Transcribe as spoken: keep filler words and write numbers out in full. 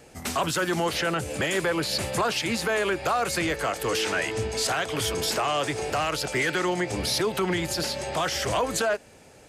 Apzaļumošana, mēbeles, plaša izvēle dārza iekārtošanai. Sēklas un stādi, dārza piederumi un siltumnīcas pašu audzēt.